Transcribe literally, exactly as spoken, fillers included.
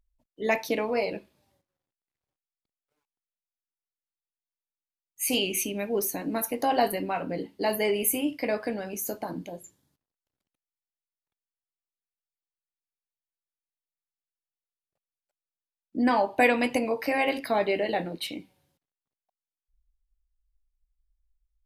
La quiero ver. Sí, sí, me gustan. Más que todas las de Marvel. Las de D C creo que no he visto tantas. No, pero me tengo que ver El Caballero de la Noche.